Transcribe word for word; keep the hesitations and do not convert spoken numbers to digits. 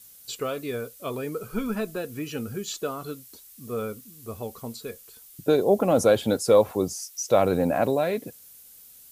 Australia, Aleem. Who had that vision? Who started the the whole concept? The organisation itself was started in Adelaide.